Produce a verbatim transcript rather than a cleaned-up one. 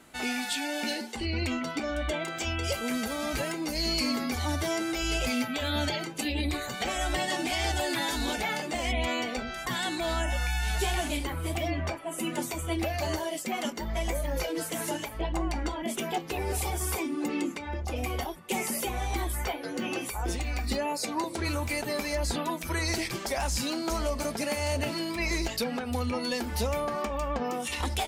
Y yo de ti, yo de ti, uno de mí, uno de mí, y yo de ti. Pero me da miedo enamorarme. Amor, quiero llenarte de mis cosas y rosas de mis colores. Quiero darte las canciones que solo te hago amores. Y que pienses en mí, quiero que seas feliz. Ya sufrí lo que debía sufrir, casi no logro creer en mí. Tomémoslo lento.